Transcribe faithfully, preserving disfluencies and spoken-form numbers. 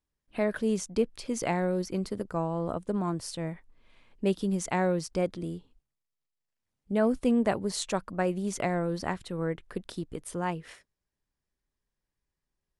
Heracles dipped his arrows into the gall of the monster, making his arrows deadly. No thing that was struck by these arrows afterward could keep its life.